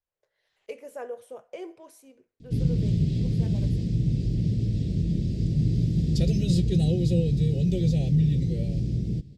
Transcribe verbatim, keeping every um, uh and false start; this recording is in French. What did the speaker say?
et que ça leur soit impossible de se lever pour faire la leçon. 자동 변속기 나오고서 이제 원덕에서 안 밀리는 거야.